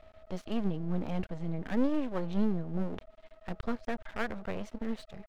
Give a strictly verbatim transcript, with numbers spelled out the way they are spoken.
This evening, when Aunt was in an unusually genial mood, I plucked up heart of grace and urged her.